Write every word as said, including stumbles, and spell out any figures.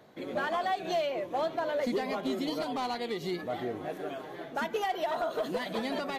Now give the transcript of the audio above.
ভালো লাগে বহুত ভালো লাগে সিটাকে কি জিনিস ভালো লাগে বেশি বাটিয়ারি না ইঞ্জিন তো